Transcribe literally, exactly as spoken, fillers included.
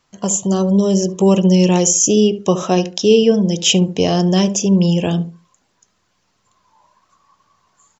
основной сборной России по хоккею на чемпионате мира.